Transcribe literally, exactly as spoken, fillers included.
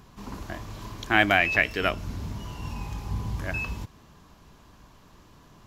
Đấy. Hai bài chạy tự động.